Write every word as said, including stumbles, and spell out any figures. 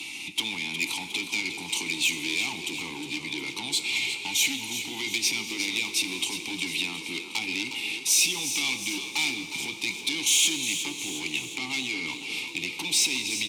Et un écran total contre les U V A, en tout cas au début des vacances. Ensuite, vous pouvez baisser un peu la garde si votre peau devient un peu hâlée. Si on parle de halo protecteur, ce n'est pas pour rien. Par ailleurs, les conseils habituels